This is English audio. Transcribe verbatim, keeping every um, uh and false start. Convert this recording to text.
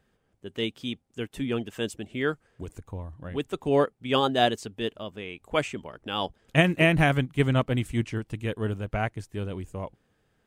that they keep their two young defensemen here. With the core, right. With the core. Beyond that, it's a bit of a question mark. Now, And and haven't given up any future to get rid of the Backes deal that we thought